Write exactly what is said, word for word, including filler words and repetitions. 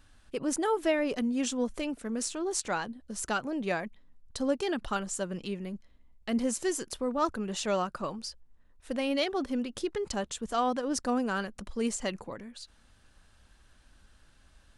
It was no very unusual thing for Mister Lestrade, of Scotland Yard, to look in upon us of an evening, and his visits were welcome to Sherlock Holmes, for they enabled him to keep in touch with all that was going on at the police headquarters.